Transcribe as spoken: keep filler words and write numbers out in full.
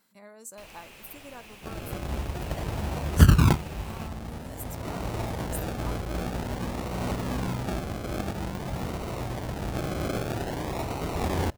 Arrows, I, I figured out what um,